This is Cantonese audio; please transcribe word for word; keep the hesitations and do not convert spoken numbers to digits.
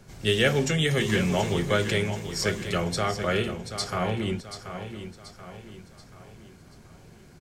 爺爺好鍾意去元朗玫瑰徑食油炸鬼炒麵。